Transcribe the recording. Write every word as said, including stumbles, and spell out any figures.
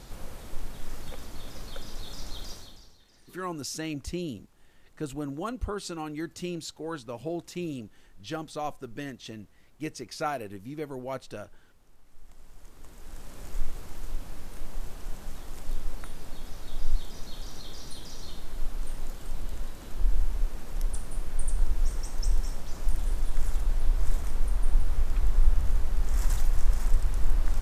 If you're on the same team, because when one person on your team scores, the whole team jumps off the bench and gets excited. If you've ever watched a